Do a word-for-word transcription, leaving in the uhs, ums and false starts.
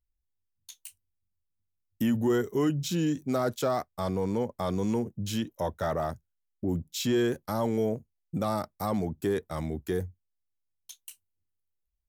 Igwe ojii na-acha anụnụ anụnụ ji ọkara kpuchie anwụ na-amụke amụke.